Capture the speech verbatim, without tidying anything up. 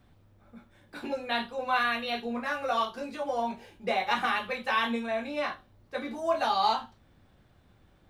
ก็มึงนัดกูมาเนี่ยกูมานั่งรอครึ่งชั่วโมงแดกอาหารไปจานนึงแล้วเนี่ยจะไม่พูดเหรอ